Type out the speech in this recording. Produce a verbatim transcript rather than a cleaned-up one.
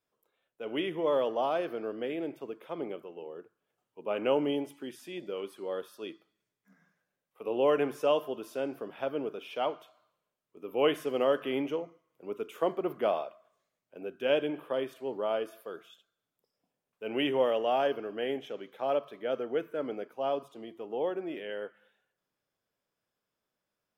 that we who are alive and remain until the coming of the Lord will by no means precede those who are asleep. For the Lord himself will descend from heaven with a shout, with the voice of an archangel, and with the trumpet of God, and the dead in Christ will rise first. Then we who are alive and remain shall be caught up together with them in the clouds to meet the Lord in the air,